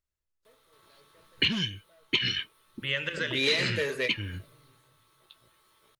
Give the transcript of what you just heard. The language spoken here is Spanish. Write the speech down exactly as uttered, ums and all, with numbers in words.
Bien desde el Bien desde